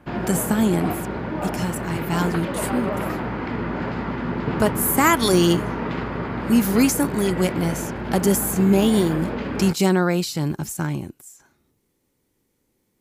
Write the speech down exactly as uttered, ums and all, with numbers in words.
the science because I value truth. But sadly, we've recently witnessed a dismaying degeneration of science.